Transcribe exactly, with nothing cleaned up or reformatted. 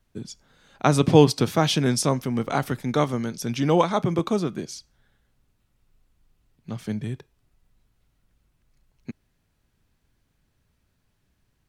as opposed to fashioning something with African governments. And do you know what happened because of this? Nothing did.